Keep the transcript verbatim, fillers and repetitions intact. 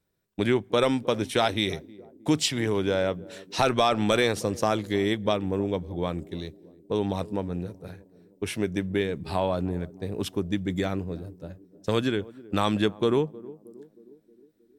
मुझे वो परम पद चाहिए, कुछ भी हो जाए। अब हर बार मरे हैं संसार के, एक बार मरूंगा भगवान के लिए, तो वो महात्मा बन जाता है। उसमें दिव्य भाव आने लगते हैं, उसको दिव्य ज्ञान हो जाता है। समझ रहे हो? नाम जप करो,